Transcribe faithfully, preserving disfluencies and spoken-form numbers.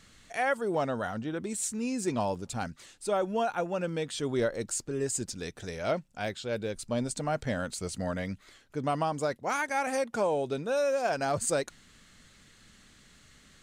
everyone around you to be sneezing all the time. So I want I want to make sure we are explicitly clear. I actually had to explain this to my parents this morning because my mom's like, well, I got a head cold and da, da, da. And I was like,